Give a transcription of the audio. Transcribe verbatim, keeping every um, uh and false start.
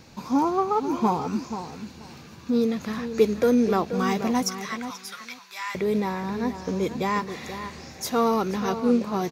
หอมหอมหอมนี่นะคะเป็นต้นดอกไม้พระราชทานของสมเด็จย่าด้วยนะสมเด็จย่าชอบนะคะเพิ่งพอ